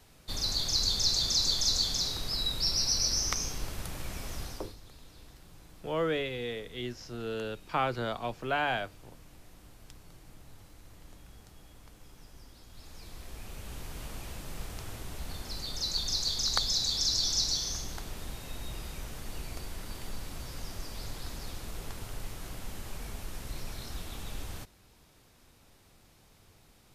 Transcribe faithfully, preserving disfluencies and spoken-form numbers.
Worry is part of life.